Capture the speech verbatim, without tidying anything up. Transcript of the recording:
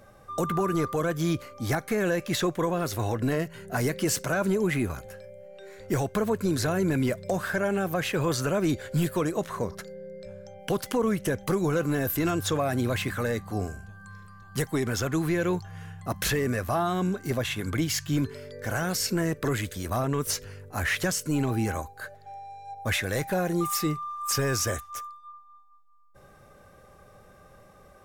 Odborně poradí, jaké léky jsou pro vás vhodné a jak je správně užívat. Jeho prvotním zájmem je ochrana vašeho zdraví, nikoli obchod. Podporujte průhledné financování vašich léků. Děkujeme za důvěru a přejeme vám i vašim blízkým krásné prožití Vánoc a šťastný nový rok. Vaše lékárnici C Z.